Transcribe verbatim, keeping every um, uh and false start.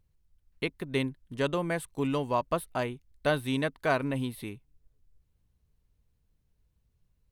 ਇਕ ਦਿਨ ਜਦੋਂ ਮੈਂ ਸਕੂਲੋਂ ਵਾਪਸ ਆਈ ਤਾਂ ਜ਼ੀਨਤ ਘਰ ਨਹੀਂ ਸੀ.